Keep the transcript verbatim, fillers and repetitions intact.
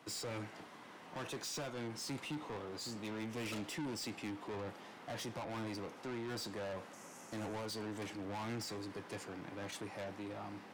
This uh, Arctic seven C P U cooler. This is the revision two of the C P U cooler. I actually bought one of these about three years ago, and it was a revision one, so it was a bit different. It actually had the um,